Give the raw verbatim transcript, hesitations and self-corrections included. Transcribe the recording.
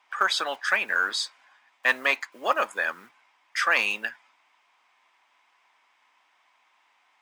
personal trainers and make one of them train